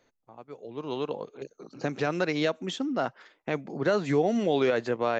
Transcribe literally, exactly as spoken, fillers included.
Abi olur olur. O- Sen planları iyi yapmışsın da yani bu biraz yoğun mu oluyor acaba